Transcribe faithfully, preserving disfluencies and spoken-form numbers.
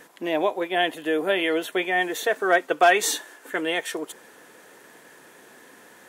Now what we're going to do here is we're going to separate the base from the actual